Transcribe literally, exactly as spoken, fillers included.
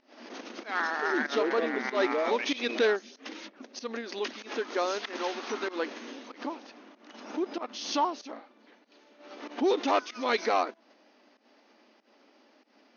Somebody was like looking at their, somebody was looking at their gun, and all of a sudden they were like, "Oh my God, who touched Saucer? Who touched my gun?"